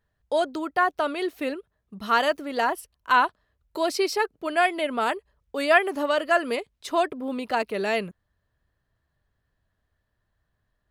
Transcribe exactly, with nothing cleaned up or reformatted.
ओ दूटा तमिल फिल्म भारत विलास आ कोशीशक पुनर्निर्माण उयर्णधवरगल मे छोट भूमिका कयलनि।